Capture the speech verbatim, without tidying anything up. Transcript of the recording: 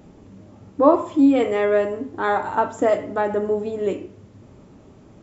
both he and Aaron are upset by the movie leak